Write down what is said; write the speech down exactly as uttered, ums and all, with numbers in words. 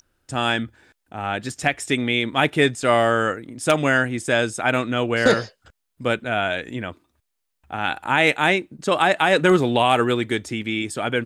time, uh, just texting me. My kids are somewhere, he says. I don't know where, but uh, you know, uh, I I so I, I there was a lot of really good T V. So I've been